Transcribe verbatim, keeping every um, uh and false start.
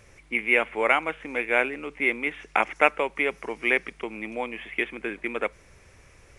Η διαφορά μας η μεγάλη είναι ότι εμείς αυτά τα οποία προβλέπει το μνημόνιο σε σχέση με τα ζητήματα